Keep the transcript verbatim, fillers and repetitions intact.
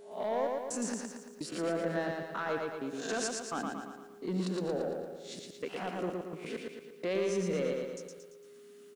Oh, used to recommend I just fun into the hole. They have days and days.